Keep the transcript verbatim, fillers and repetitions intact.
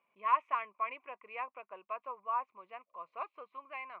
ह्या सांडपाणी प्रक्रिया प्रकल्पाचो वास म्हज्यान कसोच सोसूंक जायना.